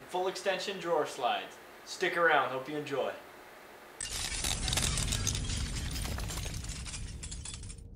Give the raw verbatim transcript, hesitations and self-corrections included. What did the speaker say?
Full extension drawer slides. Stick around, hope you enjoy.